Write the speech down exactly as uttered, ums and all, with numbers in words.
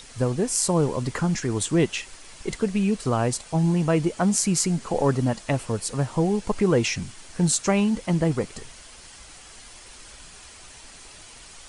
Though this soil of the country was rich, it could be utilized only by the unceasing coordinate efforts of a whole population, constrained and directed.